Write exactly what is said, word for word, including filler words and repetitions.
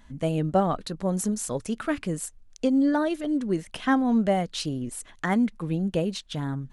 They embarked upon some salty crackers, enlivened with camembert cheese and green-gage jam.